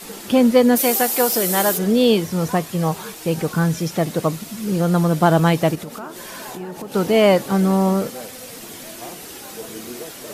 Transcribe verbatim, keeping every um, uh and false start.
健全な政策競争にならずに、そのさっきの選挙監視したりとか、いろんなものばらまいたりとかいうことで、あの